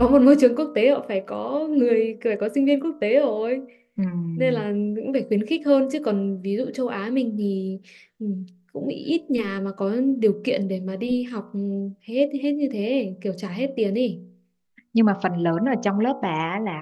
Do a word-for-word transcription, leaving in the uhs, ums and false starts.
có một môi trường quốc tế họ phải có người phải có sinh viên quốc tế rồi, Ừ. nên là cũng phải khuyến khích hơn. Chứ còn ví dụ châu Á mình thì ừ, cũng ít nhà mà có điều kiện để mà đi học hết hết như thế, kiểu trả hết tiền đi. Nhưng mà phần lớn ở trong lớp bà á là